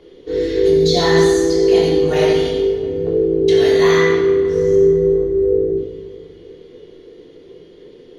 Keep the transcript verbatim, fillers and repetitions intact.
and just getting ready to relax.